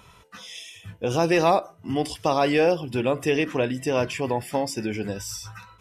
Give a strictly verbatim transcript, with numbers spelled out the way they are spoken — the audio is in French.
Ravera montre par ailleurs de l'intérêt pour la littérature d'enfance et de jeunesse.